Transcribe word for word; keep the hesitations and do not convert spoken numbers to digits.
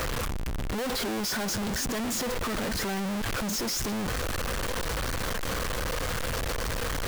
Wateruse has an extensive product line consisting